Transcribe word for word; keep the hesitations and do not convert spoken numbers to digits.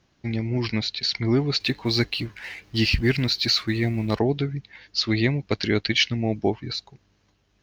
мужності, сміливості козаків, їх вірності своєму народові, своєму патріотичному обов'язку.